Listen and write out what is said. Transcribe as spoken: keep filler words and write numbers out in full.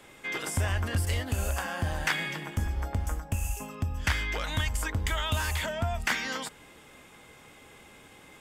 with a sadness in her eye. What makes a girl like her feel